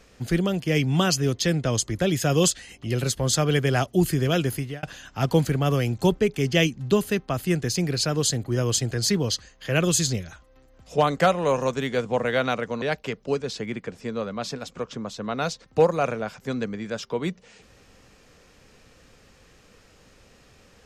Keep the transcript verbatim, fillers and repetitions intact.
Confirman que hay más de ochenta hospitalizados y el responsable de la U C I de Valdecilla ha confirmado en COPE que ya hay doce pacientes ingresados en cuidados intensivos. Gerardo Cisniega. Juan Carlos Rodríguez Borregana reconoce que puede seguir creciendo además en las próximas semanas por la relajación de medidas COVID.